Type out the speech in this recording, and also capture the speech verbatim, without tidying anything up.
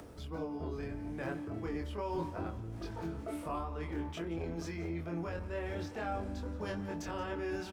Roll in and the waves roll out. Follow your dreams even when there's doubt. When the time is